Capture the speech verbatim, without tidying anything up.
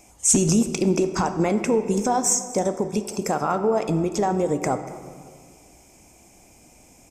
Sie liegt im Departamento Rivas der Republik Nicaragua in Mittelamerika.